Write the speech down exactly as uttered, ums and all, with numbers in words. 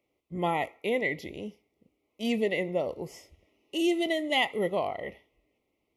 my energy, even in those, even in that regard.